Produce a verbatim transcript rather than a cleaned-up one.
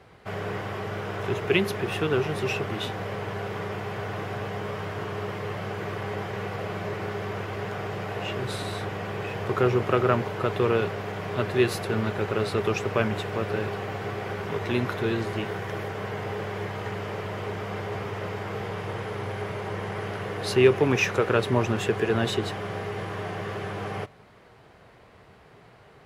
То есть, в принципе, все даже зашибись. Сейчас покажу программку, которая ответственна как раз за то, что памяти хватает. Вот Link to эс ди. С ее помощью как раз можно все переносить.